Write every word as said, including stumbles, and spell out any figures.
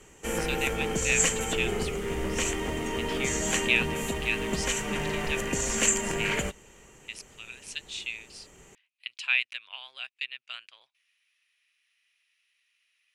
So they went back to Joe's rooms, and here they gathered together some fifty ducats in his hand, his clothes and shoes, and tied them all up in a bundle.